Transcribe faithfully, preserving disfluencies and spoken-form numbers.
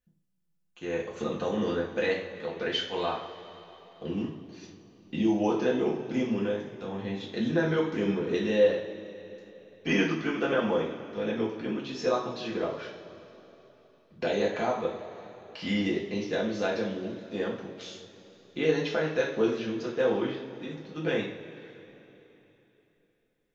que é o Fundamental um não, né? Pré, que é o pré-escolar um. E o outro é meu primo, né? Então a gente. Ele não é meu primo, ele é filho do primo da minha mãe. Então ele é meu primo de sei lá quantos graus. Daí acaba que a gente tem amizade há muito tempo. E a gente faz até coisas juntos até hoje. E tudo bem.